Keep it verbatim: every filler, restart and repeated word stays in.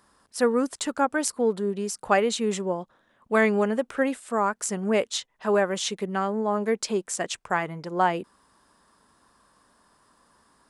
So Ruth took up her school duties quite as usual, wearing one of the pretty frocks in which, however, she could no longer take such pride and delight.